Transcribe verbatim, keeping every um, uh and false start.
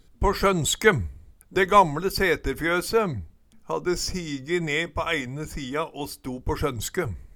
på Skjønske. Det gamle seterfjøset hadde siget ned på ene sida og sto på Skjønske.